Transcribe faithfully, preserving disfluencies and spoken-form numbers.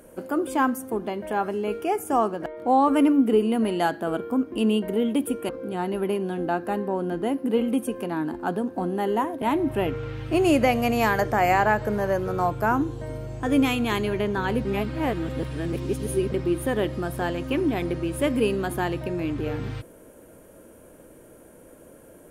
ും Shams food and ട്രാവലിലേക്ക് സ്വാഗതം. ഓവനും ഗ്രില്ലും ഇല്ലാത്തവർക്കും ഇനി ഗ്രിൽഡ് ചിക്കൻ. ഞാനിവിടെ ഇന്ന് ഉണ്ടാക്കാൻ പോകുന്നത് ഗ്രിൽഡ് ചിക്കൻ ആണ്. അതും ഒന്നല്ല രണ്ട് ബ്രെഡ്. ഇനി ഇതെങ്ങനെയാണ് തയ്യാറാക്കുന്നതെന്ന് നോക്കാം. അതിനായി ഞാനിവിടെ നാല് പീസ് റെഡ് മസാലയ്ക്കും രണ്ട് പീസ് ഗ്രീൻ മസാലയ്ക്കും വേണ്ടിയാണ്.